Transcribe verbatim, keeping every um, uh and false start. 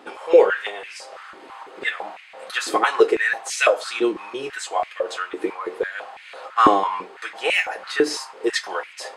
the port is, you know, just fine looking in itself, so you don't need the swap parts or anything like that. Um, but yeah, just, it's great.